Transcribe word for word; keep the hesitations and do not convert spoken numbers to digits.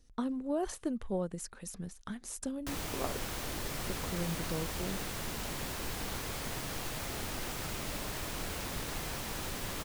I'm worse than poor this Christmas. I'm stone broke, said Clorinda dolefully.